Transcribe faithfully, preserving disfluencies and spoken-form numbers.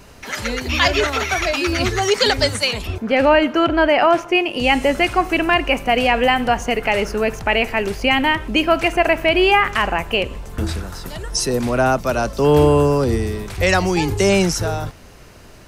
Ay, discúlpame, lo dije, lo pensé. Llegó el turno de Austin y antes de confirmar que estaría hablando acerca de su expareja Luciana, dijo que se refería a Raquel. No será así. Se demoraba para todo, eh, era muy intensa.